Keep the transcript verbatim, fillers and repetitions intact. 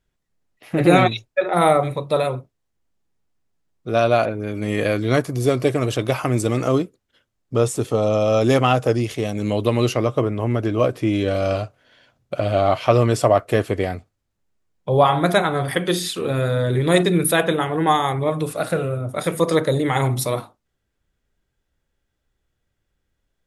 لكن انا ماليش فرقه مفضله قوي. لا لا، يعني اليونايتد زي ما قلت لك انا بشجعها من زمان قوي. بس فليه معاها تاريخ، يعني الموضوع ملوش علاقه بان هم دلوقتي آه، آه، حالهم يصعب على الكافر يعني. هو عامه انا ما بحبش آه، اليونايتد من ساعه اللي عملوه مع رونالدو في اخر في اخر فتره كان ليه معاهم بصراحه.